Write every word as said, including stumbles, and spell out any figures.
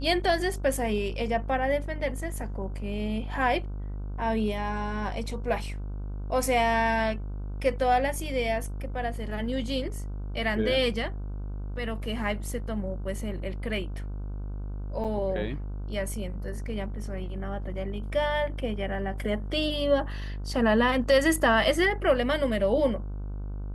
Y entonces, pues ahí ella para defenderse sacó que Hype había hecho plagio. O sea, que todas las ideas que para hacer la New Jeans eran de Sí, ella, pero que Hype se tomó pues el, el crédito. O ok. y así, entonces que ya empezó ahí una batalla legal, que ella era la creativa, shalala. Entonces estaba, ese era el problema número uno.